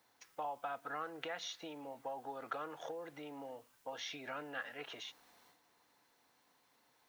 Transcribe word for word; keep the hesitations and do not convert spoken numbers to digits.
با ببران گشتیم و با گرگان خوردیم و با شیران نعره کشیدیم.